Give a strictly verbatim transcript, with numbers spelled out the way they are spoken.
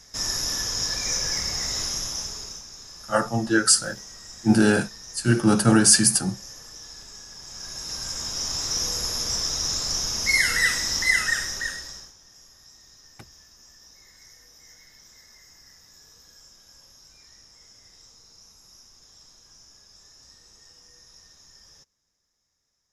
carbon dioxide in the circulatory system.